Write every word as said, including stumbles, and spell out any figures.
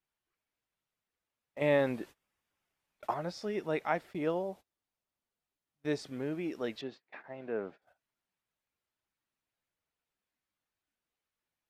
And honestly, like, I feel this movie, like, just kind of